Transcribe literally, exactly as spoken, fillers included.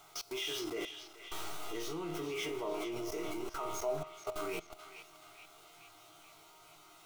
which is dead. There's no information about genes that didn't come from brain.